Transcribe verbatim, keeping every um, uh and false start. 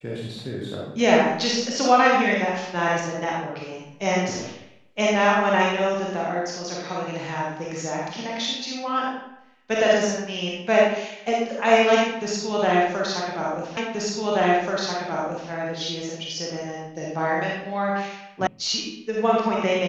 churches too, so Yeah, just so what I'm hearing that from that is the networking, and and that one, I know that the art schools are probably gonna have the exact connections you want, but that doesn't mean but and I like the school that I first talked about with the school that I first talked about with her, that she is interested in the environment more, like, she the one point they